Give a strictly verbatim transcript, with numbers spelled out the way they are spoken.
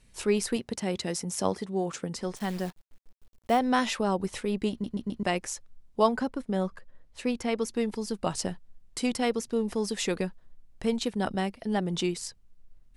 three sweet potatoes in salted water until tender. Then mash well with three beaten eggs, one cup of milk, three tablespoonfuls of butter, two tablespoonfuls of sugar, pinch of nutmeg and lemon juice.